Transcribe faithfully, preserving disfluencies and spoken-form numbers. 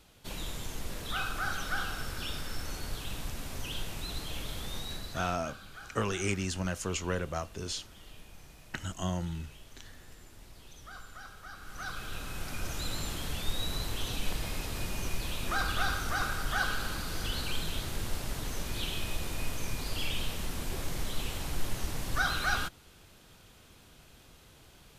Uh, early eighties when I first read about this. Um,